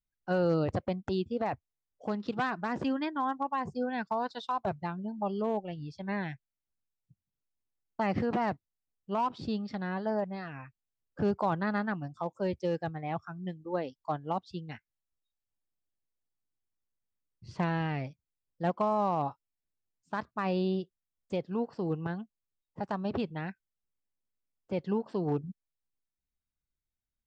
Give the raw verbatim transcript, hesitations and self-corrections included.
เออจะเป็นปีที่แบบคนคิดว่าบราซิลแน่นอนเพราะบราซิลเนี่ยเขาก็จะชอบแบบดังเรื่องบอลโลกอะไรอย่างงี้ใช่ไหมแต่คือแบบรอบชิงชนะเลิศเนี่ยคือก่อนหน้านั้นอ่ะเหมือนเขาเคยเจอกันมาแล้วครั้งหนึ่งด้วยก่อนรอบชิงอ่ะใช่แล้วก็ซัดไปเจ็ดลูกศูนย์มั้งถ้าจำไม่ผิดนะเจ็ดลูกศูนย์